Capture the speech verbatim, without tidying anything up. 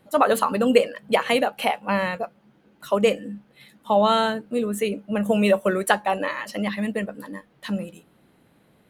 เจ้าบ่าวเจ้าสาวไม่ต้องเด่นอยากให้แบบแขกมาแบบเขาเด่นเพราะว่าไม่รู้สิมันคงมีแต่คนรู้จักกันนะฉันอยากให้มันเป็นแบบนั้นนะทำไงดี